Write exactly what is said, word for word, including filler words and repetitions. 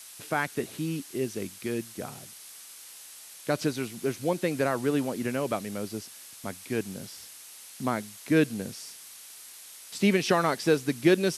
the fact that he is a good God. God says, there's, there's one thing that I really want you to know about me, Moses. My goodness. My goodness. Stephen Charnock says, the goodness